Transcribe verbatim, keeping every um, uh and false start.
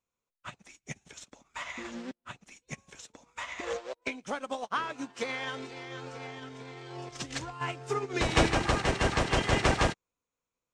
I'm the Invisible Man. I'm the Invisible Man. Incredible how you can see right through me.